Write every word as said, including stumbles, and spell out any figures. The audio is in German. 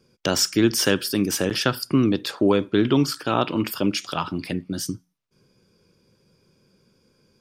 Das gilt selbst in Gesellschaften mit hohem Bildungsgrad und Fremdsprachenkenntnissen.